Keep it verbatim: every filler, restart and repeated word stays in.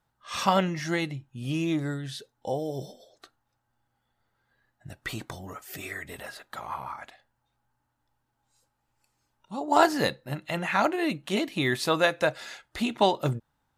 hundred years old. And the people revered it as a god. What was it? And, and how did it get here so that the people of